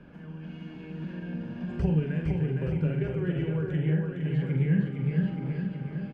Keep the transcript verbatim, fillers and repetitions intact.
Pulling anything, but uh, got the radio working here. As you can hear, as you can hear, as you can hear.